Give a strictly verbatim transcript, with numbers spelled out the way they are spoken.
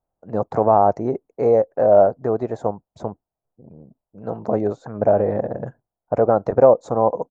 ne ho trovati e eh, devo dire, son, son- non voglio sembrare arrogante, però sono